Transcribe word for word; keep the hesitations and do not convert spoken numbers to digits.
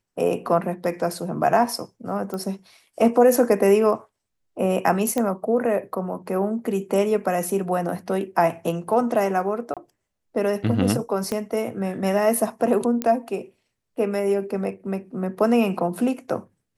eh, con respecto a sus embarazos, ¿no? Entonces, es por eso que te digo, eh, a mí se me ocurre como que un criterio para decir, bueno, estoy a- en contra del aborto, pero después mi Ujú. subconsciente me, me da esas preguntas que, que medio que me, me, me ponen en conflicto.